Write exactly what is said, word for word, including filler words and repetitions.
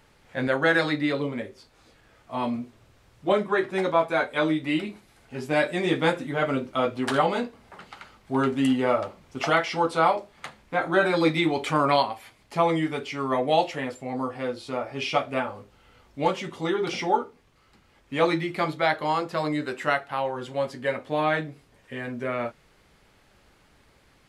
and the red L E D illuminates. Um, one great thing about that L E D is that in the event that you have an, a derailment where the, uh, the track shorts out, that red L E D will turn off, telling you that your uh, wall transformer has, uh, has shut down. Once you clear the short, the L E D comes back on, telling you that track power is once again applied, and uh,